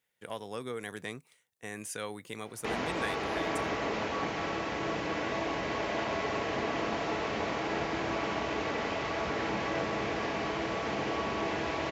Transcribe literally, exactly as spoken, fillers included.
all the logo and everything. And so we came up with something midnight.